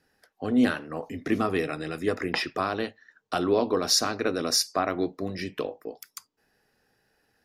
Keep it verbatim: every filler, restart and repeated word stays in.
Ogni anno, in primavera nella via principale, ha luogo la sagra dell'asparago pungitopo.